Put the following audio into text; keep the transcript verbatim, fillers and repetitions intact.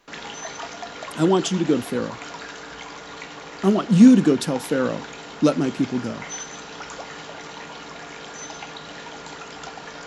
I want you to go to Pharaoh. I want you to go tell Pharaoh, let my people go.